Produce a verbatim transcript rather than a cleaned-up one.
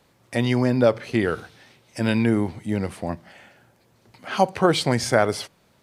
and you end up here in a new uniform. How personally satisfying